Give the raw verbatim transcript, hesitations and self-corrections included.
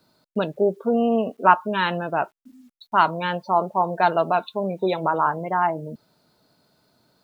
เหมือนกูเพิ่งรับงานมาแบบสามงานซ้อนพร้อมกันแล้วแบบช่วงนี้กูยังบาลานซ์ไม่ได้มึง